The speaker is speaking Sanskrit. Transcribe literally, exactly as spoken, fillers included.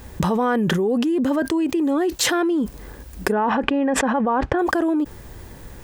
भवान् रोगी भवतु इति न इच्छामि। ग्राहकेण सह वार्तां करोमि।